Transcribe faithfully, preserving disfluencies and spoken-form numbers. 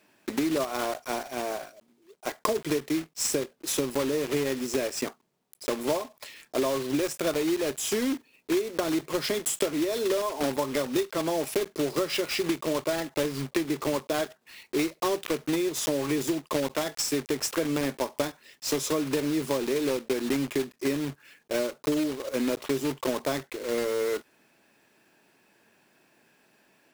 À, à, à, à compléter ce, ce volet réalisation. Ça vous va? Alors, je vous laisse travailler là-dessus. Et dans les prochains tutoriels, là, on va regarder comment on fait pour rechercher des contacts, ajouter des contacts et entretenir son réseau de contacts. C'est extrêmement important. Ce sera le dernier volet là, de LinkedIn euh, pour notre réseau de contacts. Euh,